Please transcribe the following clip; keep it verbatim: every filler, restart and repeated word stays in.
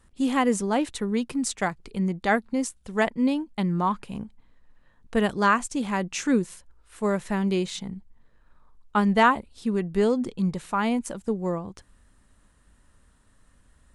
He had his life to reconstruct in the darkness, threatening and mocking. But at last he had truth for a foundation. On that he would build in defiance of the world.